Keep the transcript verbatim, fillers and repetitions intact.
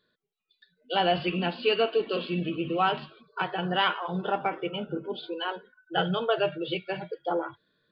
La designació de tutors individuals atendrà a un repartiment proporcional del nombre de projectes a tutelar.